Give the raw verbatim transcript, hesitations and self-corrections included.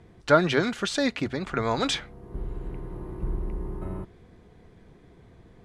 dungeon for safekeeping for the moment.